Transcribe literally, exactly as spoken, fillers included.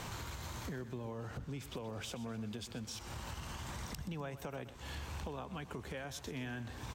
air blower, leaf blower somewhere in the distance. Anyway, I thought I'd pull out Microcast and